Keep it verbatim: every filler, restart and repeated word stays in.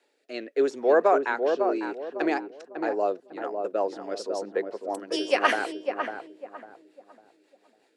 And it was more about was actually. More about, more about, I mean, I, I mean, I love you know, I love the bells and whistles and big performances. Yeah, and all that. Yeah.